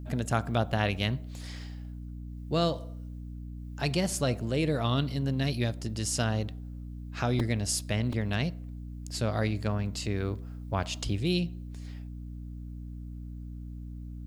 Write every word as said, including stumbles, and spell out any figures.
I'm going to talk about that again. Well, I guess like later on in the night, you have to decide how you're going to spend your night. So are you going to watch T V?